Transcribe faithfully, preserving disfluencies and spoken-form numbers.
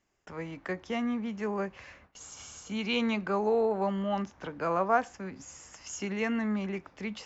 твои, как я не видела сиреноголового монстра, голова с вселенными электричества